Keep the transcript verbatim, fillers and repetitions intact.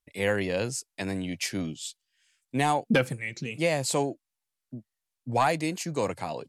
areas and then you choose. Now, definitely. Yeah. So why didn't you go to college?